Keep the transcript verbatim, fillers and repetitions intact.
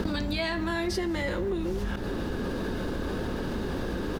มันแย่มากใช่ไหมมึง